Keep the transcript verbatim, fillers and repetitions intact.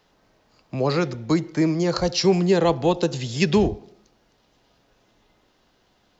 может быть ты мне хочу мне работать в еду